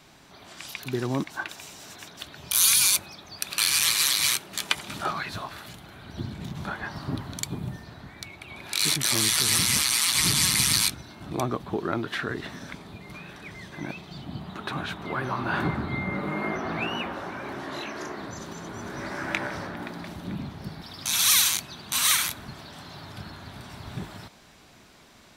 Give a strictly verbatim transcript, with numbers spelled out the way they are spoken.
Better one. Oh, he's off. Bugger. Second time he's doing it. Line got caught around a tree and it put too much weight on there.